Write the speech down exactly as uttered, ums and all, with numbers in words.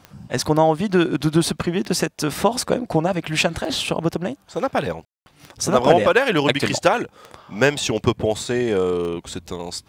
Est-ce qu'on a envie de, de, de se priver de cette force quand même qu'on a avec Lucian Tresh sur bottom lane? Ça n'a pas l'air. Ça n'a vraiment pas l'air. Et le Rubis Cristal, même si on peut penser euh, que c'est un